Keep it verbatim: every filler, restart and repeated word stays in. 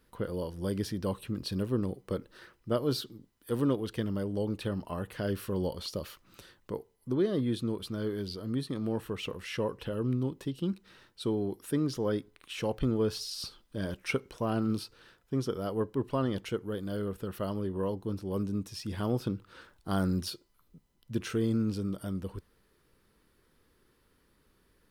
quite a lot of legacy documents in Evernote, but that was, Evernote was kind of my long-term archive for a lot of stuff. But the way I use notes now is I'm using it more for sort of short-term note-taking. So things like shopping lists, uh, trip plans, things like that. We're, we're planning a trip right now with our family. We're all going to London to see Hamilton, and the trains and, and the